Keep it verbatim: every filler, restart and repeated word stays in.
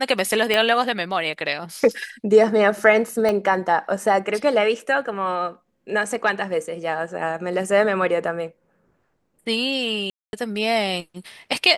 No, que me sé los diálogos de memoria, creo. Dios mío, Friends me encanta. O sea, creo que la he visto como no sé cuántas veces ya. O sea, me la sé de memoria también. Sí, yo también. Es que